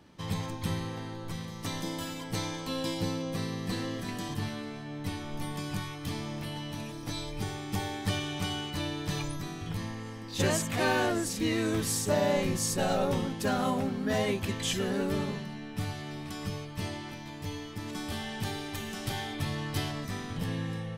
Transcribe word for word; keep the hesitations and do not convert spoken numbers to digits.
Just 'cause you say so, don't make it true.